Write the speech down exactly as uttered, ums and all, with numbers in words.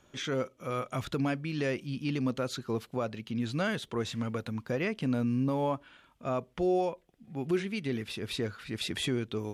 Автомобиля и, или мотоцикла в квадрике не знаю, спросим об этом Корякина, но по... вы же видели все, всех, все, всю эту